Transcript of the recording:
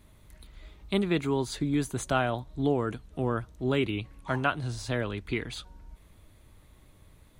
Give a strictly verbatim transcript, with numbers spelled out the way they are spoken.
Individuals who use the style "Lord" or "Lady" are not necessarily peers.